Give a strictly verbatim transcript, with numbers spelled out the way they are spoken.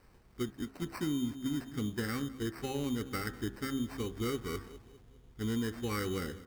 But if the two dudes come down, they fall on their back, they turn themselves over, and then they fly away.